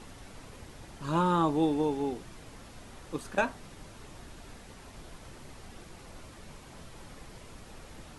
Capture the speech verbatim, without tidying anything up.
हाँ, वो वो वो उसका